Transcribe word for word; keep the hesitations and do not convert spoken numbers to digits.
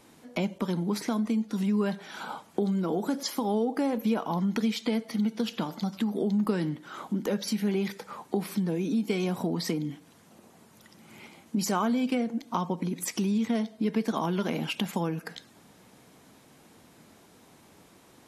jemanden im Ausland interviewen, um nachzufragen, wie andere Städte mit der Stadtnatur umgehen und ob sie vielleicht auf neue Ideen gekommen sind. Mein Anliegen aber bleibt das Gleiche wie bei der allerersten Folge.